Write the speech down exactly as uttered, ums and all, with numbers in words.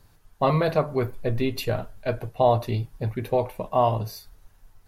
I met up with Aditya at the party and we talked for hours.